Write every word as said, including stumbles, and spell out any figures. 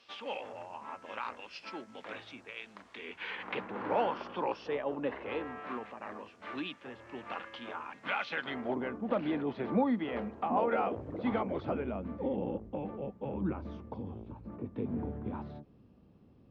Oh, adorado sumo presidente, que tu rostro sea un ejemplo para los buitres plutarquianos. Gracias, Limburger. Tú también luces muy bien. Ahora, sigamos adelante. Oh, oh, oh, oh, las cosas que tengo que hacer.